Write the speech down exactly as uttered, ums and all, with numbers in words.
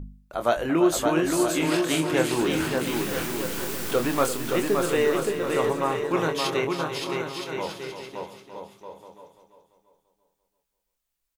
Aber los, los, los, ich krieg ja so. Da will man zum dritten Mal, da haben wir hundert Städte.